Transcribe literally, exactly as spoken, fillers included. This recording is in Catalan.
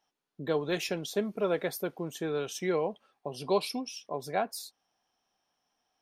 Gaudeixen sempre d'aquesta consideració els gossos, els gats...